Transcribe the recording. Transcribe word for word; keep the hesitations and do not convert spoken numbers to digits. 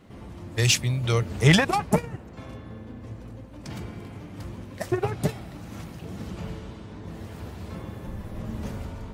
beş bin dört yüz elli dört bin. elli dört bin.